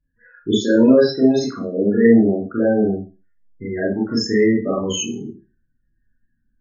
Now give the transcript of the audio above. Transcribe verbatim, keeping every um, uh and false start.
¿Usted alguna vez tiene así como un gremio, un plan, eh, algo que esté bajo su